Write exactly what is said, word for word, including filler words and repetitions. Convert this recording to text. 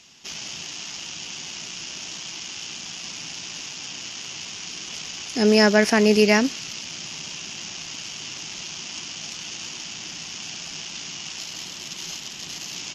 আমি আবার পানি দিলাম।